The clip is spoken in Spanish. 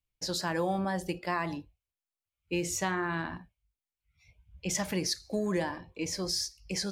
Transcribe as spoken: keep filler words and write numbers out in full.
esos aromas de Cali, esa, esa frescura, esos, esos